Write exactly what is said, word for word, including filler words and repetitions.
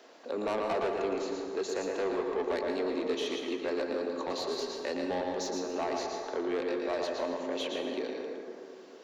Among other things, the center will provide new leadership development courses and more personalized career advice from freshman year.